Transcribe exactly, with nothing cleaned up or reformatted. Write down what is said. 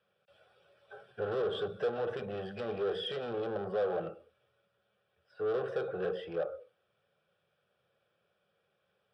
Rrus d tamurt i d-yezgan gar sin n yimenẓawen, Turuft akked Asya.